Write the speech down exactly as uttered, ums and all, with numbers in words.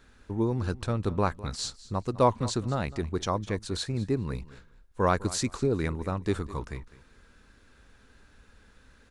The room had turned to blackness, not the darkness of night in which objects are seen dimly, for I could see clearly and without difficulty.